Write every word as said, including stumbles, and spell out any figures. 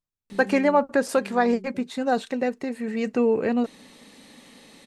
Só que ele é uma pessoa que vai repetindo, acho que ele deve ter vivido, eu não